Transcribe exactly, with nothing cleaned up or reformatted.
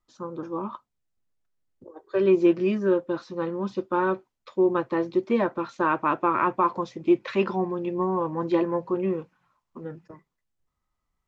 sans devoir. Après, les églises, euh, personnellement, c'est pas trop ma tasse de thé, à part ça, à part, à part, à part quand c'est des très grands monuments euh, mondialement connus euh, en même temps.